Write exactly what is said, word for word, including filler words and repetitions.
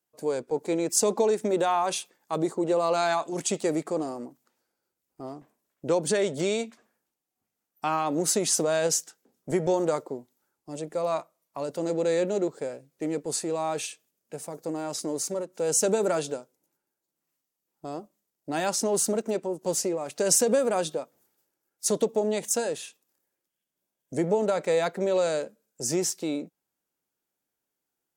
tvoje pokyny, cokoliv mi dáš, abych udělal, a já určitě vykonám. A? Dobře, jdi a musíš svést vybondaku. A říkala, ale to nebude jednoduché. Ty mě posíláš de facto na jasnou smrt. To je sebevražda. A? Na jasnou smrt mě posíláš. To je sebevražda. Co to po mně chceš? Vybondake, jakmile zjistí,